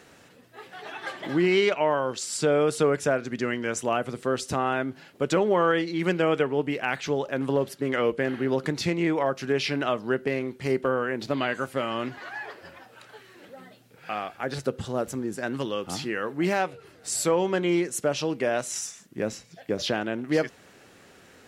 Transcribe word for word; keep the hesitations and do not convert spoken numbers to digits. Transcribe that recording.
We are so, so excited to be doing this live for the first time. But don't worry, even though there will be actual envelopes being opened, we will continue our tradition of ripping paper into the microphone. Uh, I just have to pull out some of these envelopes huh? here. We have so many special guests. Yes, yes, Shannon. We have